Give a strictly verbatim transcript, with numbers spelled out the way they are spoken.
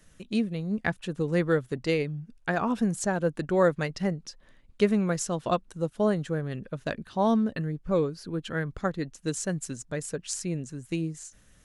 In the evening, after the labor of the day, I often sat at the door of my tent, giving myself up to the full enjoyment of that calm and repose which are imparted to the senses by such scenes as these.